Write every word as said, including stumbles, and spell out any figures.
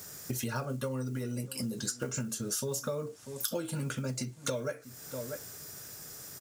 If you haven't, don't worry, there'll be a link in the description to the source code, or you can implement it direct. direct.